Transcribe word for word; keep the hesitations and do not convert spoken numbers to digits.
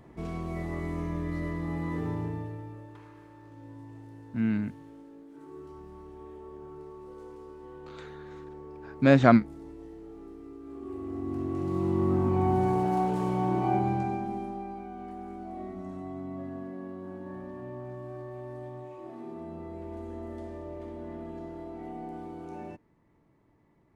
امم ماشي يا عم.